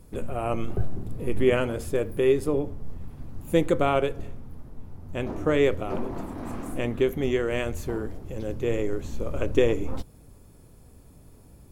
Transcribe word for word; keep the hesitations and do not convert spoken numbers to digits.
Um, Adriana said, Basil, think about it and pray about it and give me your answer in a day or so, a day.